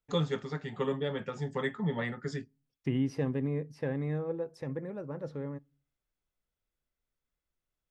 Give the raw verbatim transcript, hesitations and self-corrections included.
conciertos aquí en Colombia de metal sinfónico? Me imagino que sí. Sí, se han venido, se ha venido la- se han venido las bandas, obviamente.